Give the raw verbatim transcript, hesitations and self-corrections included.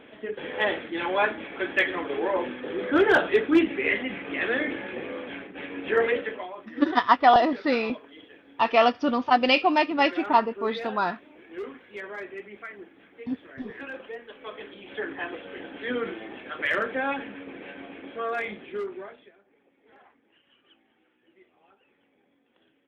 Hey, you know what? Could have taken over the world. We could have. If we banded together. Germany took all of you. Aquela, sim. Aquela que tu não sabe nem como é que vai ficar depois de tomar. Yeah, right. They'd be fighting with sticks right now. We could have been the fucking Eastern Hemisphere. Dude, America? Well, like Russia.